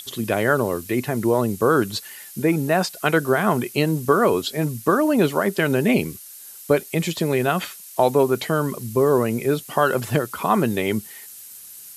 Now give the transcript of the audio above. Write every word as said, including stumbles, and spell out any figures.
mostly diurnal or daytime-dwelling birds, they nest underground in burrows, and burrowing is right there in the name. But interestingly enough, although the term burrowing is part of their common name,